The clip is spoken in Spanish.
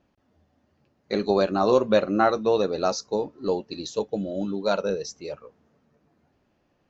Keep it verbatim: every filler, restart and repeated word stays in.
El gobernador Bernardo de Velasco lo utilizó como un lugar de destierro.